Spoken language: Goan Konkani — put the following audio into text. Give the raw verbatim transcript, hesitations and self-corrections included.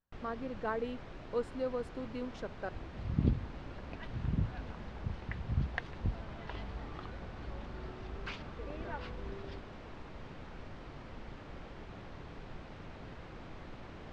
मागीर गाडी असल्यो वस्तू दिवंक शकतात.